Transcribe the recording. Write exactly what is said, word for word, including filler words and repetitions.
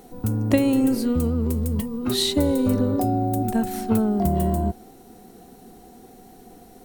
Tens o cheiro da flor